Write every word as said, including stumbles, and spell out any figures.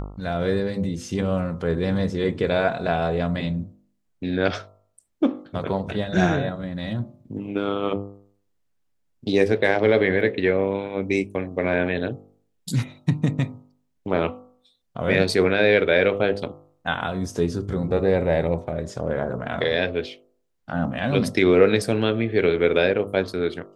La B de bendición, pues déjeme decirle que era la A de amén. No, No confía en la A de amén, ¿eh? no. Y eso que esa fue la primera que yo di con, con la de Amena. Bueno, A me ver. dio una de verdadero o falso. Ah, y usted y sus preguntas de verdadero o falso. A ver, hágame, Que hágame. veas, socio. Hágame, Los hágame. tiburones son mamíferos, verdadero o falso, socio.